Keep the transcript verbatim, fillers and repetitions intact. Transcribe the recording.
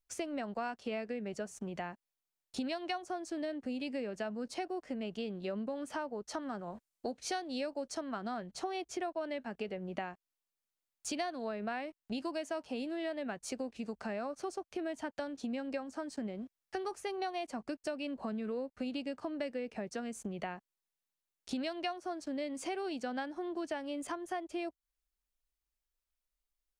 생명과 계약을 맺었습니다. 김연경 선수는 V리그 여자부 최고 금액인 연봉 사억 오천만 원, 옵션 이억 오천만 원, 총액 칠억 원을 받게 됩니다. 지난 오월 말 미국에서 개인 훈련을 마치고 귀국하여 소속팀을 찾던 김연경 선수는 한국생명의 적극적인 권유로 V리그 컴백을 결정했습니다. 김연경 선수는 새로 이전한 홈구장인 삼산체육